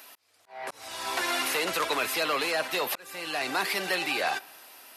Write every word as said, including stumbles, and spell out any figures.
Centro Comercial Olea te ofrece la imagen del día.